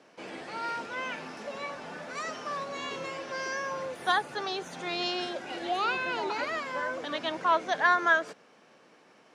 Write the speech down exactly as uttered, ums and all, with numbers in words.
Sesame Street. Yeah, I know. And again calls it Elmo Street.